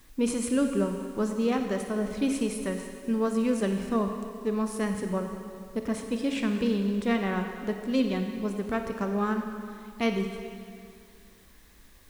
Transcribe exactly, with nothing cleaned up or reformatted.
Missus Ludlow was the eldest of the three sisters and was usually thought the most sensible, the classification being in general that Lillian was the practical one, Edith